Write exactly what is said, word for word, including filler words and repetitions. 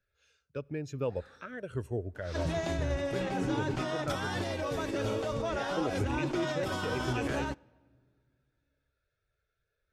Dat mensen wel wat aardiger voor elkaar waren.